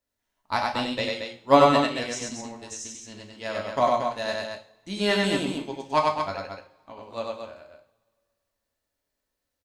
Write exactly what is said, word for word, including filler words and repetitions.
I think they run on the A F C more this season, and yeah, like, talk that D M me and we'll talk about it. I would love that.